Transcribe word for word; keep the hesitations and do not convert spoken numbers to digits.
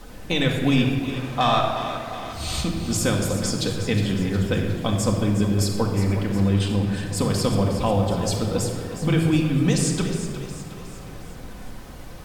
And if we, uh, this sounds like such an engineer thing on something that is organic and relational, so I somewhat apologize for this. But if we misde-